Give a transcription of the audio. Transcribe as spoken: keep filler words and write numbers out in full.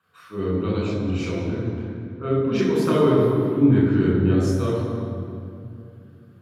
w latach siedemdziesiątych. E, później powstały w innych, e, miastach.